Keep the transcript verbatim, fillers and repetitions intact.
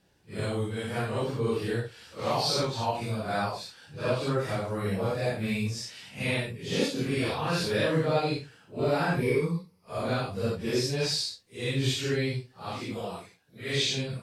You know, we've been kind of wrote the book here, but also talking about Delta recovery and what that means. And just to be honest with everybody, what I knew about the business industry, I'll keep going, mission,